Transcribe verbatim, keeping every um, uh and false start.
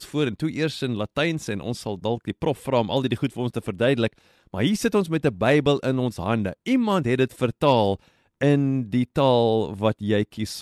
voor en toe eers in Latyns en ons sal dalk die prof vra om al die goed vir ons te verduidelik, maar hier sit ons met 'n Bybel in ons hande. Iemand het dit vertaal in die taal wat jy kies